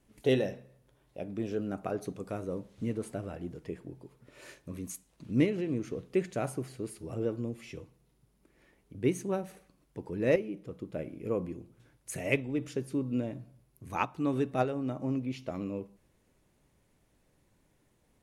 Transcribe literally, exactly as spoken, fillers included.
tyle, jakby żem na palcu pokazał, nie dostawali do tych łuków. No więc my żyjemy już od tych czasów są sławną wsią. I Bysław po kolei to tutaj robił cegły przecudne, wapno wypalał na ongiś tam, no